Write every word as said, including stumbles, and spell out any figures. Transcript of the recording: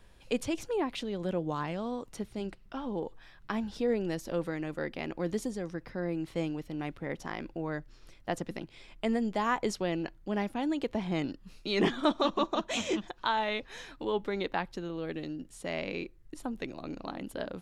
It takes me actually a little while to think, oh, I'm hearing this over and over again, or this is a recurring thing within my prayer time, or that type of thing. And then that is when, when I finally get the hint, you know, I will bring it back to the Lord and say something along the lines of,